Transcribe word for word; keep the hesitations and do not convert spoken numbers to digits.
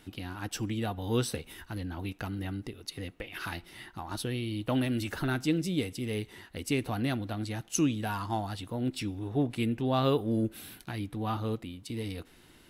物件啊处理了无好势，啊然后去感染到即个病害，吼啊，所以当然毋是干那政治的即、這個诶，即、這個傳染有當時啊水啦，吼，還是講就附近拄啊好有，啊伊拄啊好佇即個。